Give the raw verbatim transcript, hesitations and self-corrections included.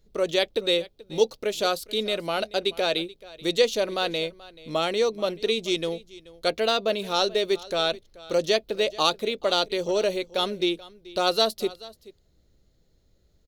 project ਦੇ ਮੁੱਖ ਪ੍ਰਸ਼ਾਸਕੀ ਨਿਰਮਾਣ ਅਧਿਕਾਰੀ ਵਿਜੇ ਸ਼ਰਮਾ ਨੇ ਮਾਣਯੋਗ ਮੰਤਰੀ ਜੀ ਨੂੰ ਕਟੜਾ ਬਨਿਹਾਲ ਦੇ ਵਿਚਕਾਰ ਪ੍ਰੋਜੈਕਟ ਦੇ ਆਖਰੀ ਪੜਾਅ ਤੇ ਹੋ ਰਹੇ ਕੰਮ ਦੀ ਤਾਜ਼ਾ ਸਥਿਤੀ